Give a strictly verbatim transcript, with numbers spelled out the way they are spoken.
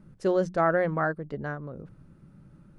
Zillah's daughter and Margaret did not move.